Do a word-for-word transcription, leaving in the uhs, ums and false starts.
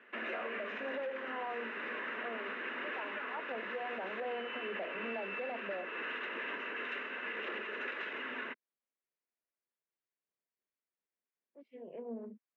Chọn bạn chưa quen thôi. Ừ, chứ còn có thời gian bạn quen thì bạn làm sẽ làm được. Ừm, ừm.